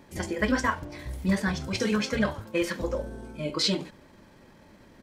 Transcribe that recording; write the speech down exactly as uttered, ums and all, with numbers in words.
させていただきました。皆さんお一人お一人のサポート、ご支援